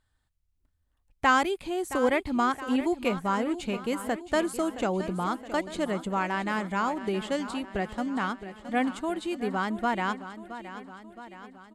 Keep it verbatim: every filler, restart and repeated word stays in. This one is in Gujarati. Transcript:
તારીખે સોરઠમાં એવું કહેવાયું છે કે સત્તરસો ચૌદમાં કચ્છ રજવાડાના રાવ દેશલજી પ્રથમના રણછોડજી દિવાન દ્વારા